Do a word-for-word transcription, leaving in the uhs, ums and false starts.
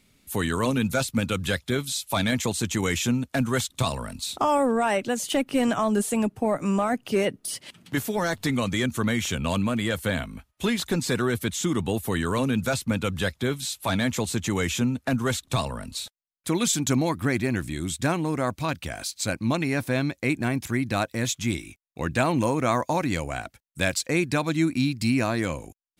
for your own investment objectives, financial situation, and risk tolerance. All right, let's check in on the Singapore market. Before acting on the information on Money F M, please consider if it's suitable for your own investment objectives, financial situation, and risk tolerance. To listen to more great interviews, download our podcasts at money f m eight ninety-three dot s g or download our audio app. That's A W E D I O.